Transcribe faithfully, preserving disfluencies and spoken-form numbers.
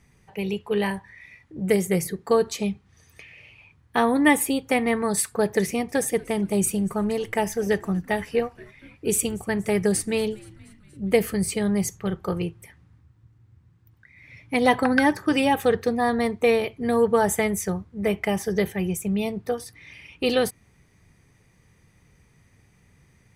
película desde su coche. Aún así tenemos cuatrocientos setenta y cinco mil casos de contagio y cincuenta y dos mil defunciones por COVID. En la comunidad judía afortunadamente no hubo ascenso de casos de fallecimientos y los